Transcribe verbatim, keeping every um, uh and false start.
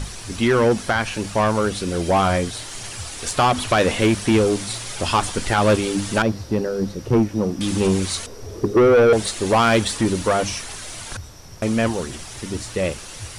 the dear old-fashioned farmers and their wives, the stops by the hayfields, the hospitality, nice dinners, occasional evenings, the girls, the rides through the brush, my memory to this day.